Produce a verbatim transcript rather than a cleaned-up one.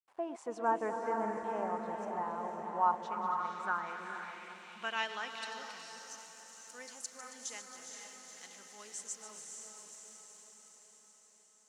Face is rather thin and pale just now, with watching and anxiety. But I like to look at it, for it has grown gentler, and her voice is lower.